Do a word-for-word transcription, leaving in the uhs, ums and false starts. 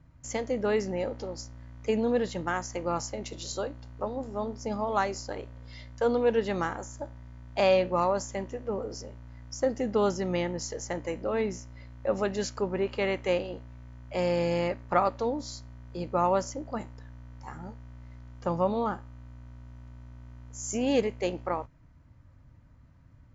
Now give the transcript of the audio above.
cento e dois nêutrons tem número de massa igual a cento e dezoito? Vamos, vamos desenrolar isso aí. Então, o número de massa é igual a cento e doze. cento e doze menos sessenta e dois, eu vou descobrir que ele tem é, prótons igual a cinquenta, tá? Então, vamos lá. Se ele tem prótons